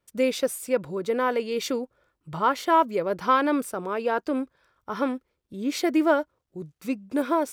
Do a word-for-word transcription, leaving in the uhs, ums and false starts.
देशस्य भोजनालयेषु भाषाव्यवधानं समायातुम् अहम् ईषदिव उद्विग्नः अस्मि।